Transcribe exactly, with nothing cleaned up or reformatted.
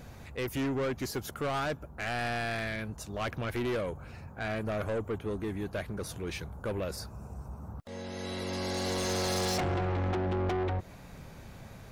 if you were to subscribe and like my video, and I hope it will give you a technical solution. God bless.